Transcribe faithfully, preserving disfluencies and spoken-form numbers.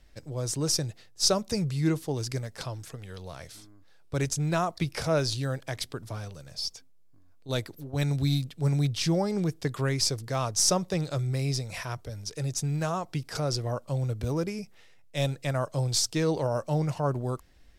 was, listen, something beautiful is going to come from your life, but it's not because you're an expert violinist. Like when we when we join with the grace of God, something amazing happens, and it's not because of our own ability and, and our own skill or our own hard work.